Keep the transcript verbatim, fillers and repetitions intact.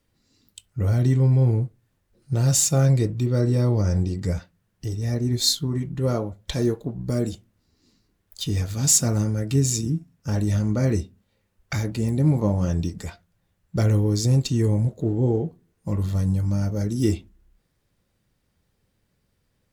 Lwali lumu n'asanga eddiba lya Wandiga eryali lisuuliddwa awo ttayo ku bbali. Kye yava asala amagezi alyambale agende mu Bawandiga balowooze nti y'omu ku bo oluvannyuma abalye.